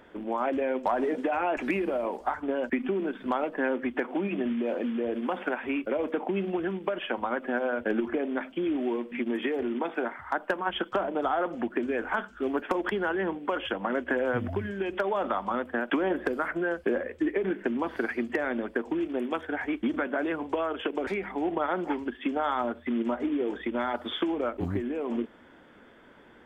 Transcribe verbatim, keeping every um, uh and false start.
وعلى وعلى ابداعات كبيره. واحنا في تونس معناتها في تكوين المسرحي راهو تكوين مهم برشا. معناتها لو كان نحكيه في مجال المسرح حتى مع شقائنا العرب وكذا الحق متفوقين عليهم برشا معناتها بكل تواضع. معناتها توانسه نحن الارث المسرحي نتاعنا وتكويننا المسرحي يبعد عليهم برشا. صحيح هما عندهم الصناعه السينمائيه وصناعه الصوره وكذا